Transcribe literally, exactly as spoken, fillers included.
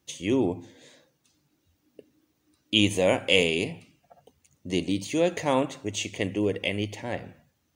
you either A, delete your account, which you can do at any time.